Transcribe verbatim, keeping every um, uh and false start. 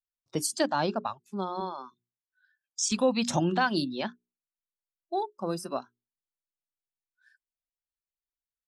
근데 진짜 나이가 많구나. 직업이 정당인이야? 어? 가만 있어봐.